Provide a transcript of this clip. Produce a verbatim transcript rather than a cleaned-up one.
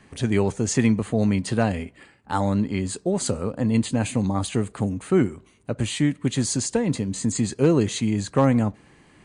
To the author sitting before me today, Alan is also an international master of Kung Fu, a pursuit which has sustained him since his earliest years growing up